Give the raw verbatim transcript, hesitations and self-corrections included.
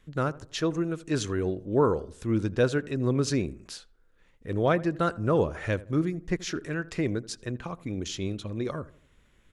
not the children of Israel whirl through the desert in limousines? And why did not Noah have moving picture entertainments and talking machines on the ark?